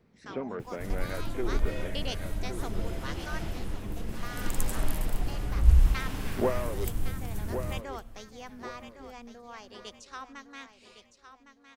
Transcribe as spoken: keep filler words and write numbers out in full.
summer thing that has two different things. Well, it was well.